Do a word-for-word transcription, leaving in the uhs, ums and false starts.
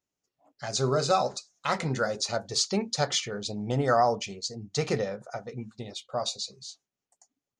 As a result, achondrites have distinct textures and mineralogies indicative of igneous processes.